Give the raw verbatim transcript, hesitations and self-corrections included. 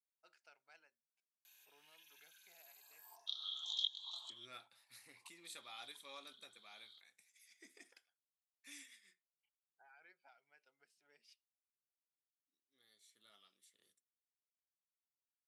اكتر بلد رونالدو جاب فيها اهداف؟ لا اكيد مش هبقى عارفها ولا انت هتبقى عارفها. عارفها عامة بس ماشي. ماشي لا لا مش هي.